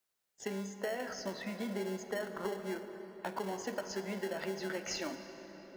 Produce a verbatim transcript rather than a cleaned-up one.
Ces mystères sont suivis des mystères glorieux, à commencer par celui de la résurrection.